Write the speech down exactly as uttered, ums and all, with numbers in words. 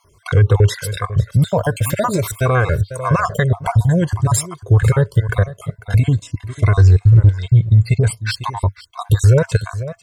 Это очень странно. Но эта фраза вторая, она как бы подводит нас аккуратненько к третьей фразе. И интересно, что обязательно